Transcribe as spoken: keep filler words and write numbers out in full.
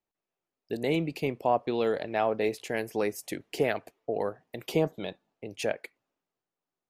The name became popular and nowadays translates to "camp" or "encampment" in Czech.